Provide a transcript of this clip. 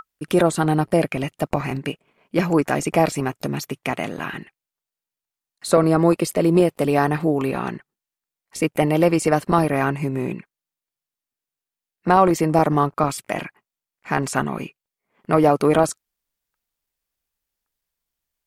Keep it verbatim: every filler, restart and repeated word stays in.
kirosanana perkelettä pahempi ja huitaisi kärsimättömästi kädellään. Sonja muikisteli mietteliäänä huuliaan. Sitten ne levisivät maireaan hymyyn. Mä olisin varmaan Kasper, hän sanoi. Nojautui ras...